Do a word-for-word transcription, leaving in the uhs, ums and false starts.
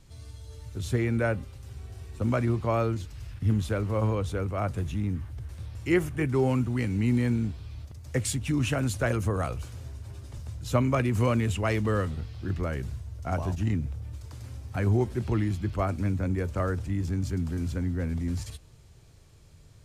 saying that somebody who calls himself or herself Arthur Jean, if they don't win, meaning execution style for Ralph, somebody Vernice Weiberg replied, Arthur wow. Jean, I hope the police department and the authorities in Saint Vincent and Grenadines